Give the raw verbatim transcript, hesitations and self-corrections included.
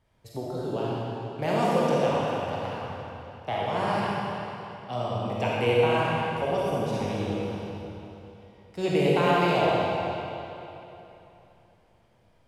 Facebook ก็คือว่าแม้ว่าคนจะด่าก็ตามแต่ว่าเอ่อจาก data เพราะว่าคนใช้เยอะคือ data ไม่ออก